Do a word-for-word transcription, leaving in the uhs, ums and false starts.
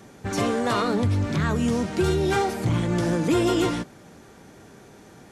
Too long, now you'll be your family.